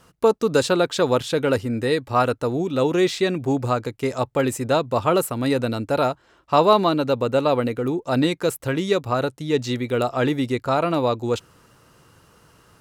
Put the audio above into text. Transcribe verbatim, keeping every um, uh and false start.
ಇಪ್ಪತ್ತು ದಶಲಕ್ಷ ವರ್ಷಗಳ ಹಿಂದೆ ಭಾರತವು ಲೌರೇಷಿಯನ್ ಭೂಭಾಗಕ್ಕೆ ಅಪ್ಪಳಿಸಿದ ಬಹಳ ಸಮಯದ ನಂತರ, ಹವಾಮಾನದ ಬದಲಾವಣೆಗಳು ಅನೇಕ ಸ್ಥಳೀಯ ಭಾರತೀಯ ಜೀವಿಗಳ ಅಳಿವಿಗೆ ಕಾರಣವಾಗುವಷ್ಟು